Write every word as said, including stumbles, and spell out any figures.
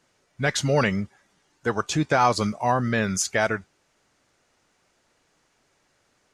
Next morning, there were two thousand armed men scattered